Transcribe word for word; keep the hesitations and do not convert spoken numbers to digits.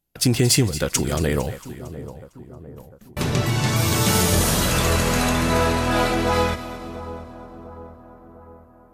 今天新闻的主要内容。